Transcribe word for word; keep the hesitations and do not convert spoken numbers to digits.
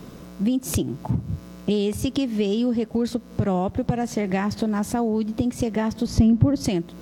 vinte e cinco. Esse que veio o recurso próprio para ser gasto na saúde tem que ser gasto cem por cento.